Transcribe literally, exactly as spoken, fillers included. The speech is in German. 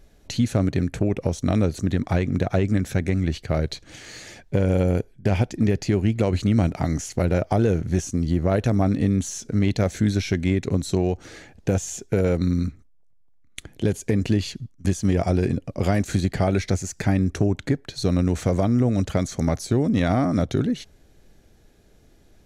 tiefer mit dem Tod auseinandersetzt, mit dem eigen, der eigenen Vergänglichkeit. Äh, da hat in der Theorie, glaube ich, niemand Angst, weil da alle wissen, je weiter man ins Metaphysische geht und so, dass ähm, letztendlich wissen wir ja alle in, rein physikalisch, dass es keinen Tod gibt, sondern nur Verwandlung und Transformation. Ja, natürlich.